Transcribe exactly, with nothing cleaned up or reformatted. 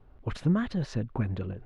"What's the matter?" said Gwendolen.